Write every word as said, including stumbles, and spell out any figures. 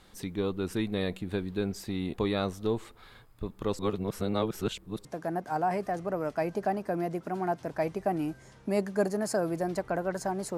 geodezyjnej, jak i w ewidencji pojazdów po prostu gornosenały ze करण्यात आला आहे. त्याचबरोबर काही ठिकाणी कमी अधिक प्रमाणात तर काही ठिकाणी मेघगर्जनेसह विजांच्या कडकडाटासह